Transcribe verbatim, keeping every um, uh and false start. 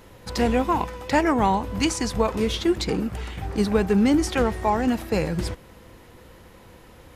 Talleyrand. Talleyrand, this is what we're shooting, is where the Minister of Foreign Affairs,